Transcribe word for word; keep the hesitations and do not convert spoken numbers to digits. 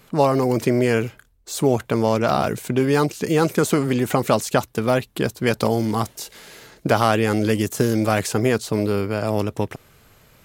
vara någonting mer svårt än vad det är. För du egentligen, egentligen så vill ju framförallt Skatteverket veta om att det här är en legitim verksamhet som du eh, håller på.